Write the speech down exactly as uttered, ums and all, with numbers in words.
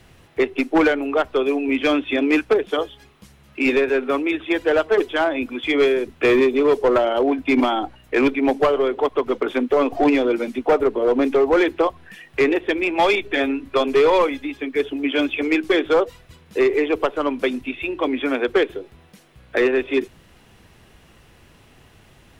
estipulan un gasto de un millón cien mil pesos, y desde el dos mil siete a la fecha, inclusive te digo por la última, el último cuadro de costo que presentó en junio del veinticuatro por el aumento del boleto, en ese mismo ítem donde hoy dicen que es un millón cien mil pesos, eh, ellos pasaron veinticinco millones de pesos. Es decir,